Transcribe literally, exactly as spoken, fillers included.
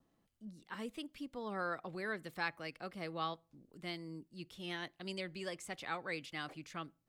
I think people are aware of the fact like, okay, well, then you can't, I mean, there'd be like such outrage now if you Trump